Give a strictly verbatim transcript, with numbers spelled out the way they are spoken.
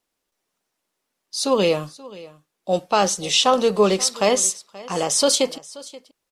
Sourires. On passe du Charles-de-Gaulle Express à la société.